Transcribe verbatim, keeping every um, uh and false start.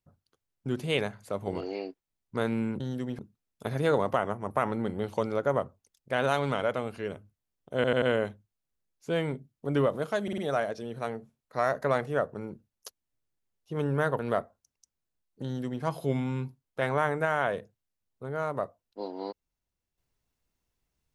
ดูเท่นะสำหรับอืผมอ่ะมมันมีดูมีอ่ะถ้าเทียบกับหมาป่าเนาะหมาป่ามันเหมือนเป็นคนแล้วก็แบบกลายร่างเป็นหมาได้ตอนกลางคืนอ่ะเออเออซึ่งมันดูแบบไม่ค่อยมีมีอะไรอาจจะมีพลังพละกำลังที่แบบมันที่มันมากกว่ามันแบบมีดูมีผ้าคลุมแปลงร่างได้แล้วก็แบบ อืม